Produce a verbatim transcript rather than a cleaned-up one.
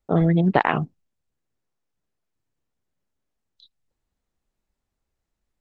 ờ, nhân tạo.